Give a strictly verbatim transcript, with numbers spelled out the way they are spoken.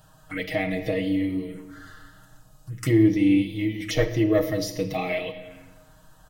mechanic that you do the you check the reference to the dial.